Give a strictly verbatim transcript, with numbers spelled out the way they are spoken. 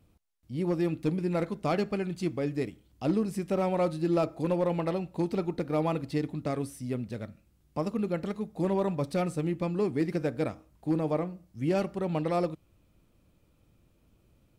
ఈ ఉదయం తొమ్మిదిన్నరకు తాడేపల్లి నుంచి బయలుదేరి అల్లూరి సీతారామరాజు జిల్లా కూనవరం మండలం కోతులగుట్ట గ్రామానికి చేరుకుంటారు సీఎం జగన్. పదకొండు గంటలకు కూనవరం బస్టాండ్ సమీపంలో వేదిక దగ్గర కూనవరం, విఆర్పురం మండలాలకు